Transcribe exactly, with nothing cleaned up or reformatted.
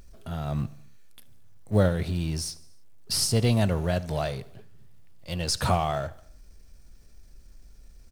um, where he's sitting at a red light in his car,